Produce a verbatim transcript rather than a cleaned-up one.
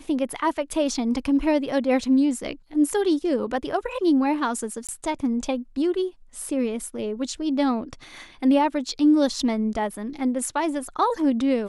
I think it's affectation to compare the Oder to music, and so do you, but the overhanging warehouses of Stettin take beauty seriously, which we don't, and the average Englishman doesn't, and despises all who do.